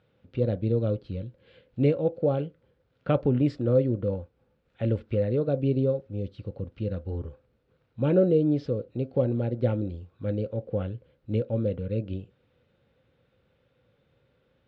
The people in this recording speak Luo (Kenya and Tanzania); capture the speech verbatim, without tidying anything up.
piero abiriyo gauchiel ne okwal ka polis noyudo eluf piero ariyo gabiriyo mia ochiko kod piero aboro. Mano ne nyiso ni kwan mar jamni mane okwal ne omedore gi